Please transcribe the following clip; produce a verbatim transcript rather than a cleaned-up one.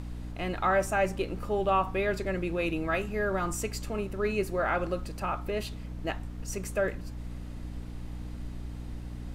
and R S I is getting cooled off. Bears are going to be waiting right here around six twenty-three is where I would look to top fish. That six thirty.